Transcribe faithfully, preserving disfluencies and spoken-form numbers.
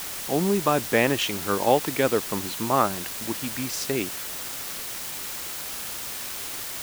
Only by banishing her altogether from his mind would he be safe.